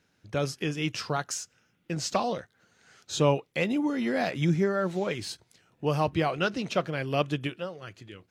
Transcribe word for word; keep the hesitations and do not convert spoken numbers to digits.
does is a Trex installer. So anywhere you're at, you hear our voice, we'll help you out. Another thing Chuck and I love to do, not like to do,